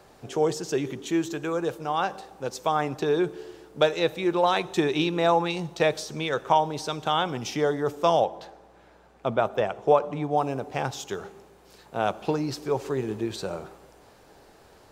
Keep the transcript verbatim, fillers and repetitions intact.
choices, so you could choose to do it. If not, that's fine too. But if you'd like to email me, text me, or call me sometime and share your thought about that, what do you want in a pastor? Uh, please feel free to do so.